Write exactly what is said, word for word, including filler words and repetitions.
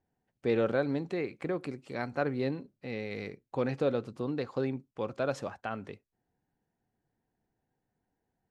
Pero realmente creo que el que cantar bien eh, con esto del autotune dejó de importar hace bastante.